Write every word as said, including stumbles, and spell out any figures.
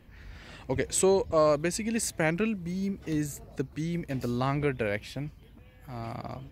Okay, so uh, basically spandrel beam is the beam in the longer direction. Uh,